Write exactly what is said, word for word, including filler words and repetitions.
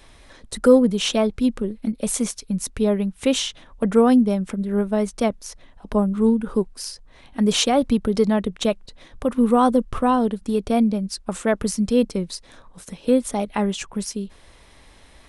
to go with the shell people and assist in spearing fish or drawing them from the river's depths upon rude hooks. And the shell people did not object, but were rather proud of the attendance of representatives of the hillside aristocracy.